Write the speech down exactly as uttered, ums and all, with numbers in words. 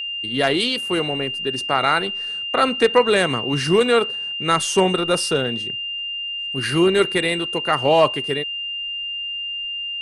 E aí foi o momento deles pararem para não ter problema. O Júnior na sombra da Sandy. O Júnior querendo tocar rock, querendo